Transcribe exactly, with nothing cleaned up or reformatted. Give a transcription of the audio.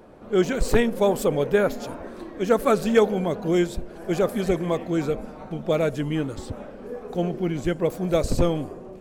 Eu já, sem falsa modéstia, eu já fazia alguma coisa, eu já fiz alguma coisa para o Pará de Minas, como, por exemplo, a fundação